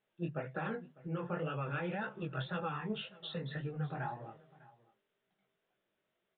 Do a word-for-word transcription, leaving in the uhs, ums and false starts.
I, per tant, no parlava gaire i passava anys sense dir una paraula.